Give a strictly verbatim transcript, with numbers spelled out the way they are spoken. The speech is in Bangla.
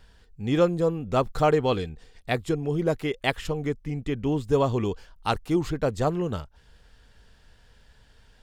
নিরঞ্জন দাভখাড়ে বলেন, একজন মহিলাকে একসঙ্গে তিনটে ডোজ দেওয়া হল আর কেউ সেটা জানল না